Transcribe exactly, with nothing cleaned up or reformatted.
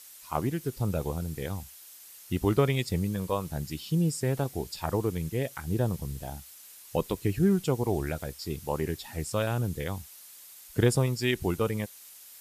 바위를 뜻한다고 하는데요. 이 볼더링이 재밌는 건 단지 힘이 세다고 잘 오르는 게 아니라는 겁니다. 어떻게 효율적으로 올라갈지 머리를 잘 써야 하는데요. 그래서인지 볼더링에